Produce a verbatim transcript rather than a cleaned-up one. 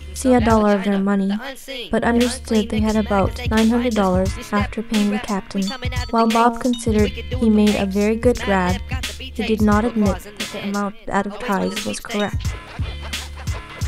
see a dollar of their money, but understood they had about nine hundred dollars after paying the captain. While Bob considered he made a very good grab, he did not admit that the amount out of ties was correct.